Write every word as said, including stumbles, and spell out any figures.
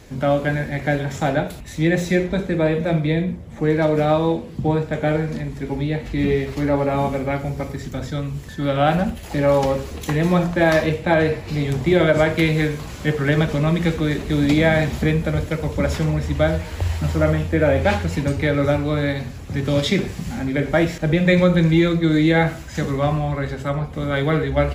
sentado acá, en, acá en la sala. Si bien es cierto, este panel también fue elaborado, puedo destacar entre comillas que fue elaborado, ¿verdad?, con participación ciudadana, pero tenemos esta, esta disyuntiva, ¿verdad?, que es el, el problema económico que, que hoy día enfrenta nuestra corporación municipal, no solamente la de Castro, sino que a lo largo de, de todo Chile, a nivel país. También tengo entendido que hoy día, si aprobamos o rechazamos, esto da igual, da igual